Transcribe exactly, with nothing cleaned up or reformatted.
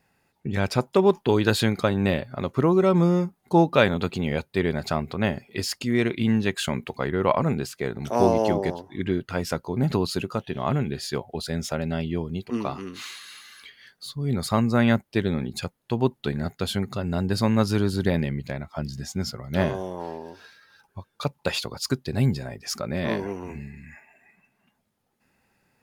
いや、チャットボットを置いた瞬間にね、あの、プログラム公開の時にはやってるようなちゃんとね、エスキューエル インジェクションとかいろいろあるんですけれども、攻撃を受ける対策をね、どうするかっていうのはあるんですよ。汚染されないようにとか。うんうん、そういうの散々やってるのに、チャットボットになった瞬間、なんでそんなズルズルやねんみたいな感じですね、それはね。分かった人が作ってないんじゃないですかね。うんうんうん